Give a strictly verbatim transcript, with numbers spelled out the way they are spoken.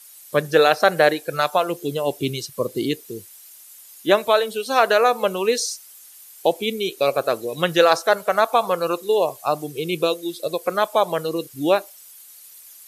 penjelasan dari kenapa lu punya opini seperti itu. Yang paling susah adalah menulis opini kalau kata gue. Menjelaskan kenapa menurut lu album ini bagus. Atau kenapa menurut gue